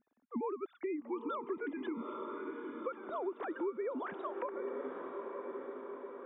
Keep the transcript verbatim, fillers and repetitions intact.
The mode of escape was now presented to me, but how was I to avail myself of it?